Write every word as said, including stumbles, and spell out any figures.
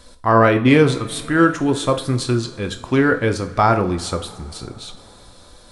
Our ideas of spiritual substances as clear as of bodily substances.